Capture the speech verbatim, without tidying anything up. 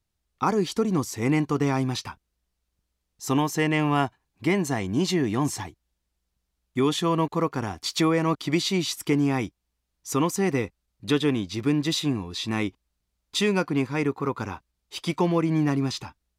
ある一人の青年と出会いました。その青年は現在にじゅうよんさい。幼少の頃から父親の厳しいしつけに遭い、そのせいで徐々に自分自身を失い、中学に入る頃から引きこもりになりました。